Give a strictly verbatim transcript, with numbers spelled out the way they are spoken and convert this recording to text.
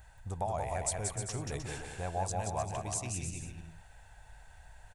The boy had spoken truly. There was no one to be seen.